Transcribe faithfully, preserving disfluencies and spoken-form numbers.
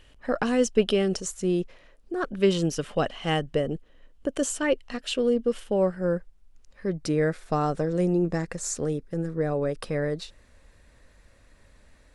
Her eyes began to see, not visions of what had been, but the sight actually before her, her dear father leaning back asleep in the railway carriage.